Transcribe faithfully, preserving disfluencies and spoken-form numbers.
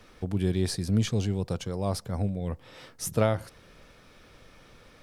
Bude riešiť zmysel života, čo je láska, humor, strach.